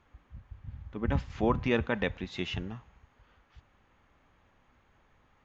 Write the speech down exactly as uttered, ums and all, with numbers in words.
तो बेटा fourth year का डेप्रिसिएशन ना